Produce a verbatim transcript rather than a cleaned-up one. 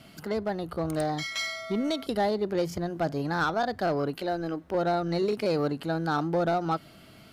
Subscribe பண்ணிக்கோங்க. இன்றைக்கி காய்கறி பிரைஸ் என்னென்னு பார்த்தீங்கன்னா, அவரைக்காய் ஒரு கிலோ வந்து முப்பது ரூபா, நெல்லிக்காய் ஒரு கிலோ வந்து ஐம்பது ரூபா, மக்